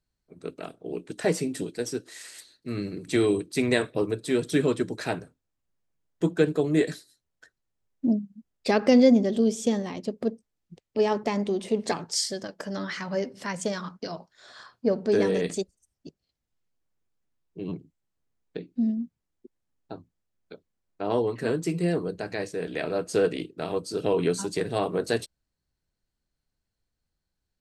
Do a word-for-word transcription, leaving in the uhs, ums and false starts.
对吧？我不太清楚，但是嗯，就尽量我们就最后就不看了，不跟攻略。嗯，只要跟着你的路线来，就不不要单独去找吃的，可能还会发现有有不一样的对，惊喜。嗯，对，嗯好。然后我们可能今天我们大概是聊到这里，然后之后有时好，间的话我们再